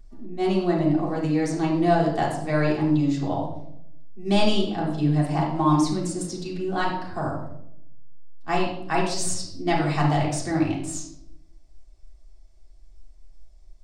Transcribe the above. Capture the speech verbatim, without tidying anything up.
many women over the years, and I know that that's very unusual. Many of you have had moms who insisted you be like her. I, I just never had that experience.